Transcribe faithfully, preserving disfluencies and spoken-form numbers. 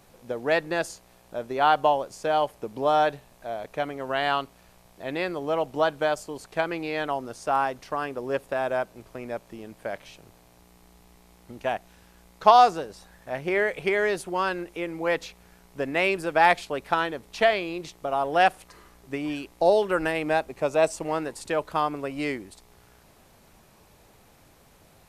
the redness of the eyeball itself, the blood uh, coming around, and then the little blood vessels coming in on the side, trying to lift that up and clean up the infection. Okay. Causes. Uh, here, here is one in which the names have actually kind of changed, but I left the older name up because that's the one that's still commonly used.